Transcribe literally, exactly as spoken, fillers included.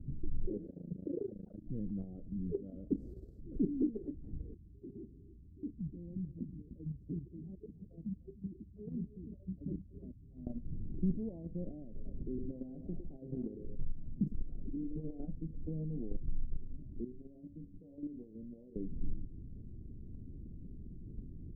I cannot use that. People also ask, is molasses hazardous? Is molasses flammable? Is molasses soluble in water?